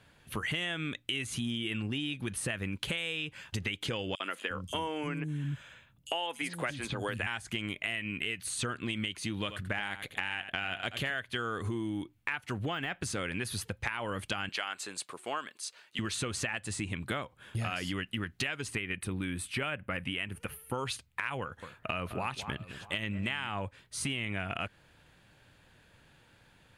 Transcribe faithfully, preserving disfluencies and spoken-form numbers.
for him? Is he in league with seven K? Did they kill one of their own? All of these questions are worth asking, and it certainly makes you look back at uh, a character who, after one episode, and this was the power of Don Johnson's performance, you were so sad to see him go. Yes. Uh, you were you were devastated to lose Judd by the end of the first hour of Watchmen, and now seeing a, a